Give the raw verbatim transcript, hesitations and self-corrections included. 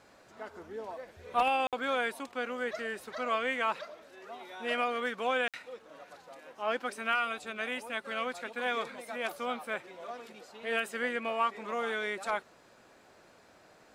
Kako je bilo? A, bilo je super, uvjeti su prva liga, nije moglo biti bolje, ali ipak se nadam da će na Risnjaku i na Lučka Trelu sijati sunce i da se vidimo u ovakvom broju ili čak